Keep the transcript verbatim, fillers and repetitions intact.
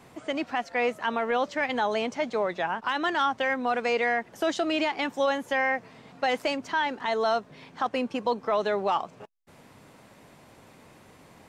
Cindy Pressgraves. I'm a realtor in Atlanta, Georgia. I'm an author, motivator, social media influencer, but at the same time, I love helping people grow their wealth.